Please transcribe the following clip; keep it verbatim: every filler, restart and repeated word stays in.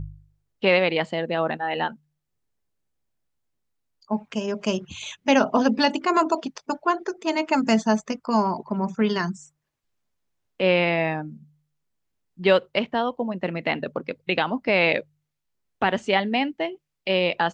¿Qué debería hacer de ahora en adelante? Ok, ok. Pero, o sea, platícame un poquito, ¿tú cuánto tiene que empezaste co- como freelance? Eh, yo he estado como intermitente porque digamos que parcialmente eh,